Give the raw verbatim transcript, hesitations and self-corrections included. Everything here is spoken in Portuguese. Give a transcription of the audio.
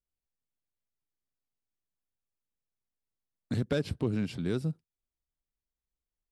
Repete, por gentileza.